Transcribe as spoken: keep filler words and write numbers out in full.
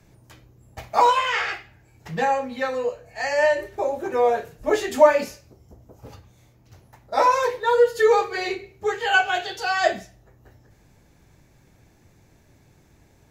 Ah! Now I'm yellow and polka dot. Push it twice. Ah! Now there's two of me. Push it a bunch of times.